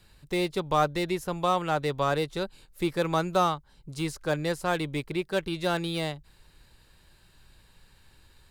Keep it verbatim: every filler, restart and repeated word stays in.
खपतें च बाद्धे दी संभावना दे बारे च फिकरमंद आं, जिस कन्नै साढ़ी बिक्करी घटी जानी ऐ।